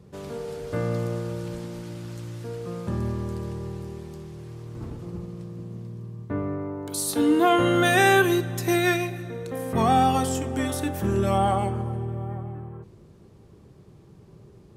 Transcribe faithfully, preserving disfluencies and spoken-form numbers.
Personne n'a mérité d'avoir à subir cette vie-là.